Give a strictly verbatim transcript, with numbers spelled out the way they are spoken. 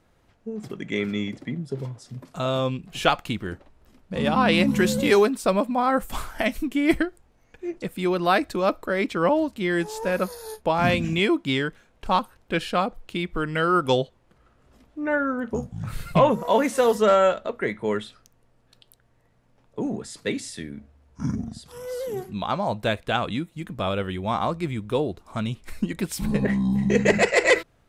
That's what the game needs. Beams of awesome. Um, shopkeeper. May I interest you in some of my fine gear? If you would like to upgrade your old gear instead of buying new gear, talk to shopkeeper Nurgle. Nurgle. Oh, oh, he sells uh upgrade cores. Ooh, a spacesuit. Space I'm all decked out. You you can buy whatever you want. I'll give you gold, honey. You can spend it.